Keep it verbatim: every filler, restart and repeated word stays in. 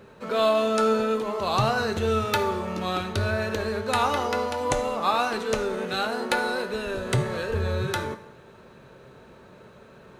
गाओ आज मंगल गाओ आज नगर